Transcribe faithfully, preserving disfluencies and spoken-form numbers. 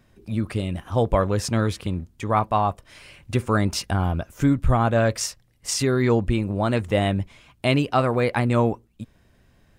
You can help our listeners, can drop off different um, food products, cereal being one of them. Any other way? I know